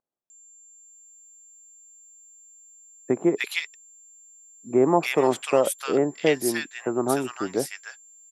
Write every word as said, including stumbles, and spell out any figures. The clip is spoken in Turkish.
Peki Game of Thrones'ta en sevdiğin sezon hangisiydi?